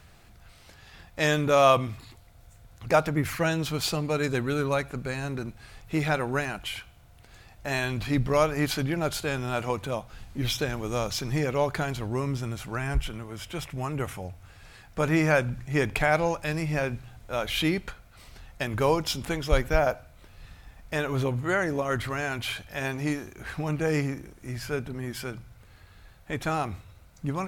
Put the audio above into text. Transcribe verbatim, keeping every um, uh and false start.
And um, got to be friends with somebody. They really liked the band, and he had a ranch. And he brought, he said, you're not staying in that hotel, you're staying with us. And he had all kinds of rooms in his ranch, and it was just wonderful. But he had he had cattle, and he had uh, sheep and goats and things like that. And it was a very large ranch. And he one day he, he said to me, he said, hey, Tom, you want